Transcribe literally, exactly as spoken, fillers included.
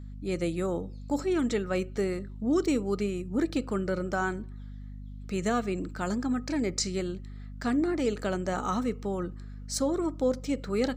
எதையோ குகையொன்றில் வைத்து ஊதி ஊதி உருக்கி கொண்டிருந்தான். பிதாவின் களங்கமற்ற நெற்றியில் கண்ணாடியில் கலந்த ஆவி போல் சோர்வு போர்த்திய துயர